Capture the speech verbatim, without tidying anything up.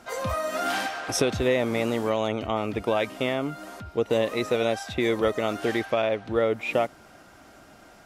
So today I'm mainly rolling on the Glide Cam with an A seven S two Rokinon thirty-five Road shock